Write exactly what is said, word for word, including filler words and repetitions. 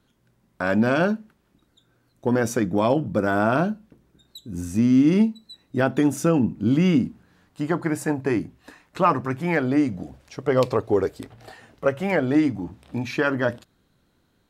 Ana. Começa igual, bra, zi, e atenção, li. O que, que eu acrescentei? Claro, para quem é leigo, deixa eu pegar outra cor aqui. Para quem é leigo, enxerga aqui.